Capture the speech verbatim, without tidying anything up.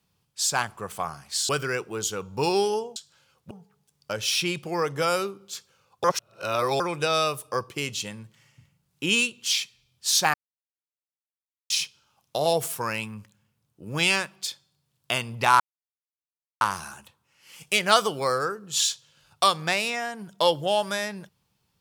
sacrifice. Whether it was a bull, a sheep or a goat, or a turtle dove or pigeon, each sacrifice, each offering went and died. In other words, a man, a woman,